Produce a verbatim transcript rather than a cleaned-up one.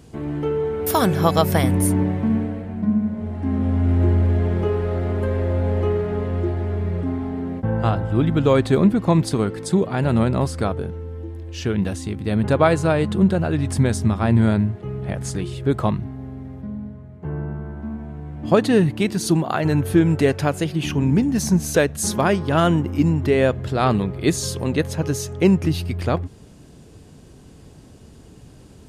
Von Horrorfans. Hallo liebe Leute und willkommen zurück zu einer neuen Ausgabe. Schön, dass ihr wieder mit dabei seid und an alle, die zum ersten Mal reinhören, herzlich willkommen. Heute geht es um einen Film, der tatsächlich schon mindestens seit zwei Jahren in der Planung ist und jetzt hat es endlich geklappt.